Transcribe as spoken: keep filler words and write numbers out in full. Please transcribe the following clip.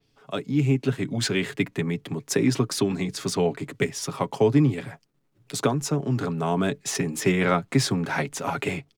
Eine einheitliche Ausrichtung, damit man die Seisler Gesundheitsversorgung besser koordinieren kann. Das Ganze unter dem Namen Sensera Gesundheits A G.